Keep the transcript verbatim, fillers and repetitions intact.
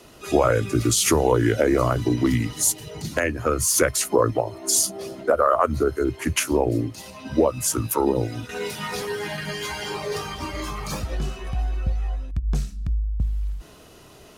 plan to destroy A I Louise and her sex robots that are under her control once and for all.